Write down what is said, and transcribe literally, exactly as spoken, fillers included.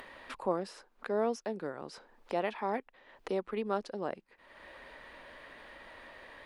Of course, girls and girls. Get it, heart? They are pretty much alike.